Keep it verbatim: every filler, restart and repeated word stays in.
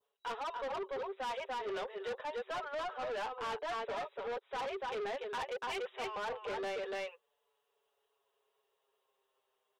अहाँ बहुत उत्साहित भेलहुँ जखन सब लोग हमरा आदर सँ प्रोत्साहित केलनि आ एतेक सम्मान केलनि।